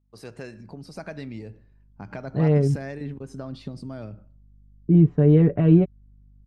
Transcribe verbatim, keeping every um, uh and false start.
Você até, como se fosse academia. A cada quatro é, séries você dá um descanso maior. Isso, aí, aí